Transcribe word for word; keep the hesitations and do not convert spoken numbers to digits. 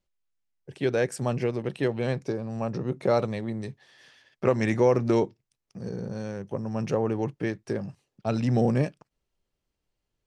Perché io da ex mangiato perché ovviamente non mangio più carne, quindi però mi ricordo, ehm, quando mangiavo le polpette al limone